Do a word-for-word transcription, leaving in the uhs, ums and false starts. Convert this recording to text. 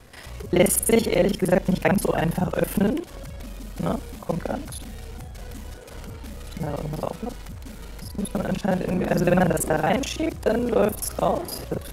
lässt sich ehrlich gesagt nicht ganz so einfach öffnen. Na, kommt gar nicht. Ja, irgendwas auch noch. Das muss man anscheinend irgendwie, also wenn man das da reinschiebt, dann läuft es raus.